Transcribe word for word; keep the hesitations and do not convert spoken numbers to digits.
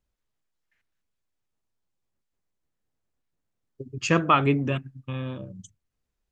بتشبع جدا. آه،